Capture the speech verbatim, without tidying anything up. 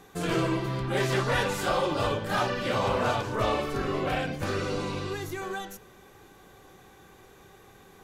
Two, raise your red Solo cup, you're a pro through and through.